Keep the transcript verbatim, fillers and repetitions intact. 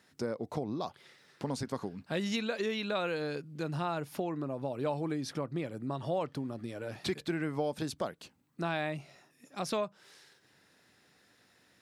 och kolla på någon situation. Jag gillar, jag gillar den här formen av V A R. Jag håller ju såklart med det. Man har tonat ner det. Tyckte du det var frispark? Nej. Alltså